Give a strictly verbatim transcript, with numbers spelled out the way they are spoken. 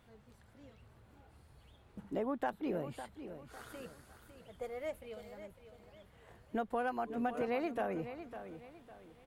Frío. ¿Le gusta frío? ¿Le gusta frío? Sí, sí. El tereré es frío. No podemos tomar tereré todavía.